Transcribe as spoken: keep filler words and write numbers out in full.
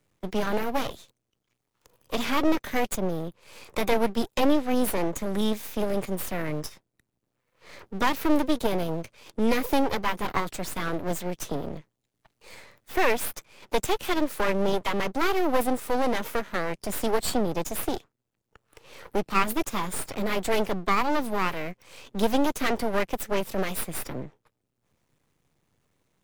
we'd be on our way. It hadn't occurred to me that there would be any reason to leave feeling concerned. But from the beginning, nothing about that ultrasound was routine. First, the tech had informed me that my bladder wasn't full enough for her to see what she needed to see. We paused the test, and I drank a bottle of water, giving it time to work its way through my system.